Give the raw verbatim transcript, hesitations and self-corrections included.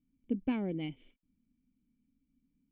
The Baroness.